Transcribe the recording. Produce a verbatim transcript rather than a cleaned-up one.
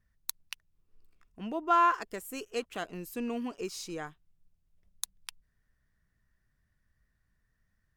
Mbobaa akɛse atwa nsu no ho ahyia.